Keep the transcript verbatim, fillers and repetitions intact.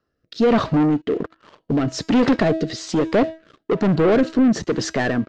noukeurig monitor om aanspreeklikheid te verseker, openbare fondse te beskerm